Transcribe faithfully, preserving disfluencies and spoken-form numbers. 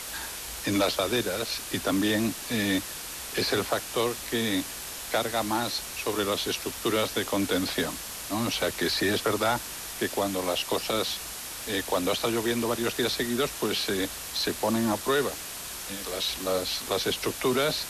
en las laderas y también eh, es el factor que carga más sobre las estructuras de contención, ¿no? O sea que sí es verdad que cuando las cosas, eh, cuando está lloviendo varios días seguidos, pues eh, se ponen a prueba eh, las, las, las estructuras